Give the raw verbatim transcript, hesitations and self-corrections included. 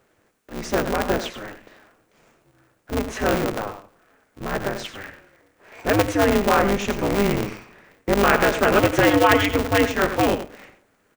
And he said, my best friend. Let me tell you about my best friend. Let me tell you why you should believe in my best friend. Let me tell you why you can place your hope